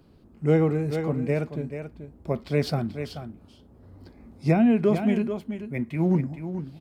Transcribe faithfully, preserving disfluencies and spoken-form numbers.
luego de esconderte por tres años. Ya en el dos mil veintiuno,